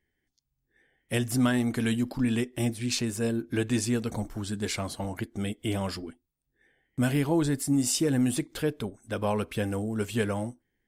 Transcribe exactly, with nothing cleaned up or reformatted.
Elle dit même que le ukulélé induit chez elle le désir de composer des chansons rythmées et enjouées. Marie-Rose est initiée à la musique très tôt, d'abord le piano, le violon,